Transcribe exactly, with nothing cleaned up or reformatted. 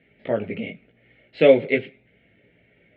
part of the game. So if